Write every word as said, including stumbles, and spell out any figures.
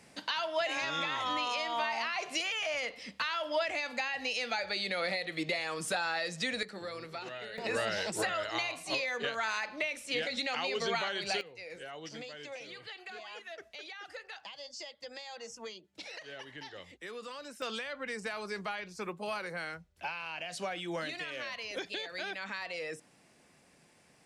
I would have gotten the invite. I did. I would have gotten the invite, but you know, it had to be downsized due to the coronavirus. Right, right, so right. next I'll, year, I'll, Barack, yeah. next year, because you know, me and Barack, we like this. Yeah, I was invited too. You couldn't go yeah. either, and y'all couldn't go. I didn't check the mail this week. Yeah, we couldn't go. It was only celebrities that was invited to the party, huh? Ah, that's why you weren't there. You know there. how it is, Gary. You know how it is.